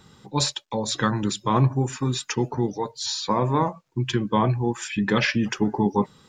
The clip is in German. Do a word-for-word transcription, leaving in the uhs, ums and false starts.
Ostausgang des Bahnhofes Tokorozawa und dem Bahnhof Higashi-Tokorozawa.